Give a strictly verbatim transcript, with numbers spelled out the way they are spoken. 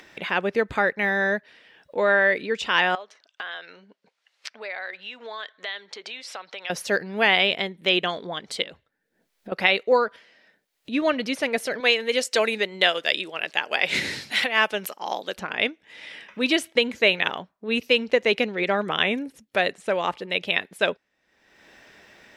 have with your partner or your child, um, where you want them to do something a certain way and they don't want to, okay? Or you want to do something a certain way and they just don't even know that you want it that way. That happens all the time. We just think they know. We think that they can read our minds, but so often they can't. So